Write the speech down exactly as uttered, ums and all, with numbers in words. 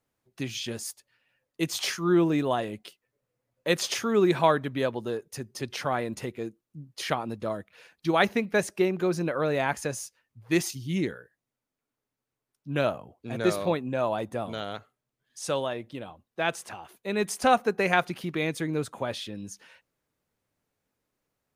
there's just, it's truly like, it's truly hard to be able to, to, to try and take a shot in the dark. Do I think this game goes into early access this year? No. At no. this point, no, I don't. Nah. So like, you know, that's tough. And it's tough that they have to keep answering those questions.